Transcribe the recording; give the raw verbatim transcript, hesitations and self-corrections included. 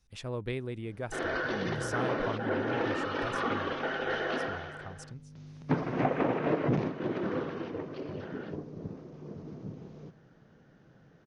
I shall obey Lady Augusta, and decide upon the one I shall best marry, smiled Constance.